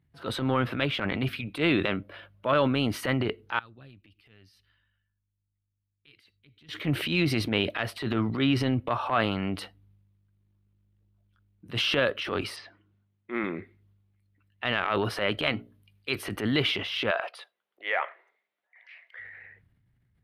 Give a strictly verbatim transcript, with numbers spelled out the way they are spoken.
it's got some more information on it. And if you do, then by all means send it our way, because it, it just confuses me as to the reason behind the shirt choice. Mm. And I will say again, it's a delicious shirt. Yeah.